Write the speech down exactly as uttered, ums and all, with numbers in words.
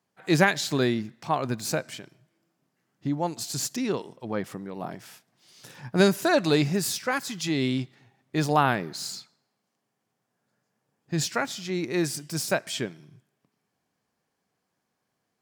is actually part of the deception. He wants to steal away from your life. And then thirdly, his strategy is lies. His strategy is deception.